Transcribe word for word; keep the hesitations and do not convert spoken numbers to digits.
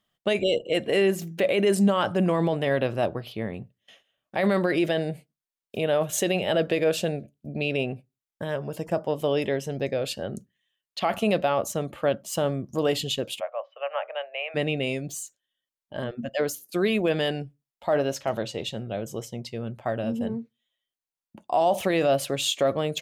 Like it, it is, it is not the normal narrative that we're hearing. I remember even, you know, sitting at a Big Ocean meeting um, with a couple of the leaders in Big Ocean, talking about some pre- some relationship struggles. But I'm not going to name any names. Um, but there was three women part of this conversation that I was listening to and part of, mm-hmm. and all three of us were struggling to